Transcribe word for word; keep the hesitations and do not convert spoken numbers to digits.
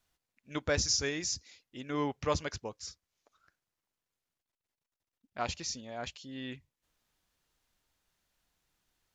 no P S seis e no próximo Xbox. Acho que sim, acho que...